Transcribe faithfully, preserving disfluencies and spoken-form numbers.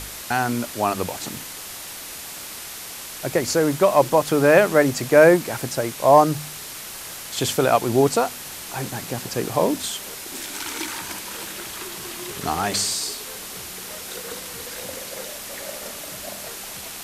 and one at the bottom. Okay, so we've got our bottle there ready to go, gaffer tape on. Let's just fill it up with water. I hope that gaffer tape holds. Nice.